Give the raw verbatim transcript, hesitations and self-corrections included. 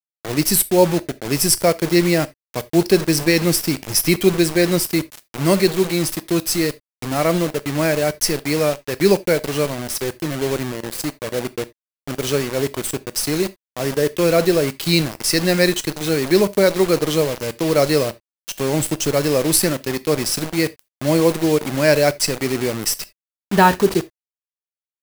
policijsku obuku, policijska akademija, fakultet bezbednosti, institut bezbednosti, mnoge druge institucije i naravno da bi moja reakcija bila da je bilo koja država na svetu, ne govorimo o Rusiji kao velikoj državi i velikoj supersili, ali da je to radila i Kina, i Sjedinjene Američke Države i bilo koja druga država da je to uradila, što je u ovom slučaju radila Rusija na teritoriji Srbije, moj odgovor i moja reakcija bili bi vam isti. Darko, ti